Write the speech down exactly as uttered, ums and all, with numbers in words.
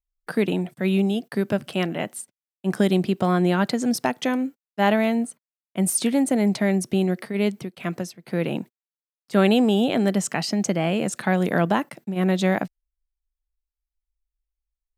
recruiting for a unique group of candidates, including people on the autism spectrum, veterans, and students and interns being recruited through campus recruiting. Joining me in the discussion today is Carly Erlbeck, Manager of